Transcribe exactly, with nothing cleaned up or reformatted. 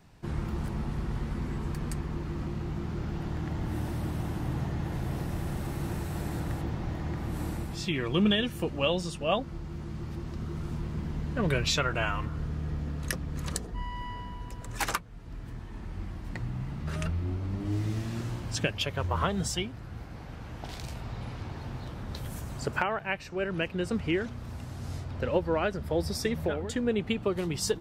See your illuminated footwells as well. And we're going to shut her down. Just going to check out behind the seat. It's a power actuator mechanism here that overrides and folds the seat forward. Not too many people are going to be sitting